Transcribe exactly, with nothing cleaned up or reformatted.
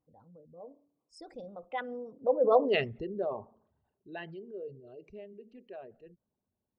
Đoạn mười bốn. Xuất hiện một trăm bốn mươi bốn nghìn tín đồ là những người ngợi khen Đức Chúa Trời trên